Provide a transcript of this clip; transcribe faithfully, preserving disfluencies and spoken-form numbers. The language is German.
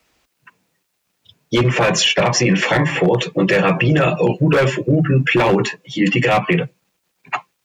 Jedenfalls starb sie in Frankfurt und der Rabbiner Rudolf Ruben Plaut hielt die Grabrede.